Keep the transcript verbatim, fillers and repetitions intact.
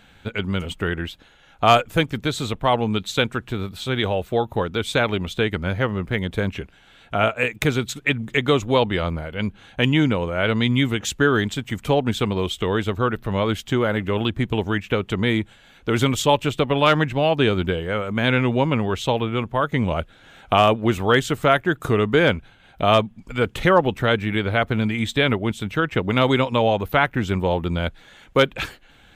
administrators uh, think that this is a problem that's centric to the City Hall forecourt. They're sadly mistaken. They haven't been paying attention. Because uh, it's it, it goes well beyond that, and and you know that. I mean, you've experienced it. You've told me some of those stories. I've heard it from others too. Anecdotally, people have reached out to me. There was an assault just up at Lime Ridge Mall the other day. A man and a woman were assaulted in a parking lot. Uh, was race a factor? Could have been. Uh, the terrible tragedy that happened in the East End at Winston Churchill. We know we don't know all the factors involved in that, but